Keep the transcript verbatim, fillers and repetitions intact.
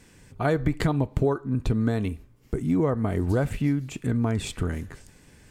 I have become a portent to many, but you are my refuge and my strength.